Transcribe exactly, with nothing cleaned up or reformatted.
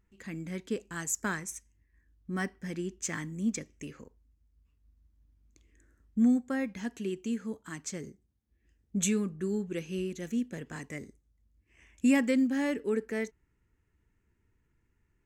खंडहर के आसपास मद भरी चांदनी जगती हो। मुंह पर ढक लेती हो आंचल, ज्यों डूब रहे रवि पर बादल, या दिन भर उड़कर